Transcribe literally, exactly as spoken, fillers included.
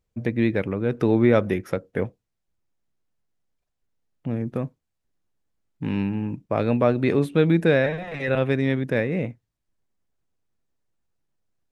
Pick भी कर लोगे तो भी आप देख सकते हो। वही तो। हम्म पागम पाग भी उसमें भी तो है, हेरा फेरी में भी तो है ये।